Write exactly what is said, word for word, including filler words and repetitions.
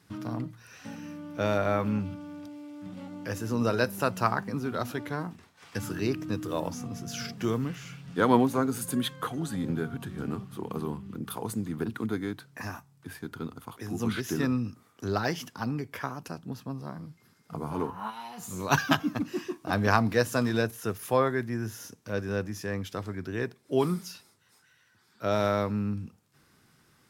haben. Ähm, es ist unser letzter Tag in Südafrika. Es regnet draußen, es ist stürmisch. Ja, man muss sagen, es ist ziemlich cozy in der Hütte hier. Ne? So, also wenn draußen die Welt untergeht, ja. ist hier drin einfach pure Stille. Wir sind so ein bisschen Stille. leicht angekatert, muss man sagen. Aber hallo. Nein, wir haben gestern die letzte Folge dieses, äh, dieser diesjährigen Staffel gedreht und ähm,